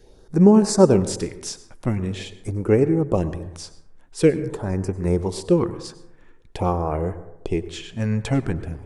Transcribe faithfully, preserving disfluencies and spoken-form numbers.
The more southern states furnish in greater abundance certain kinds of naval stores, tar, pitch, and turpentine.